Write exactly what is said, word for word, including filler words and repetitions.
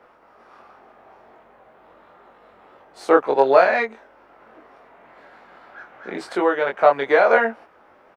Circle the leg. These two are going to come together.